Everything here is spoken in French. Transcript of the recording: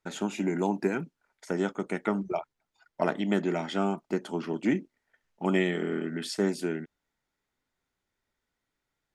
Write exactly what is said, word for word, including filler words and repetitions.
sur le long terme, c'est-à-dire que quelqu'un, voilà, voilà, il met de l'argent peut-être aujourd'hui, on est euh, le seize